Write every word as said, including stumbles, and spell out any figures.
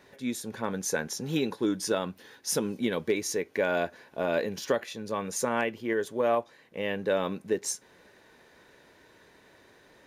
to use some common sense, and he includes um, some you know basic uh, uh, instructions on the side here as well, and um, that's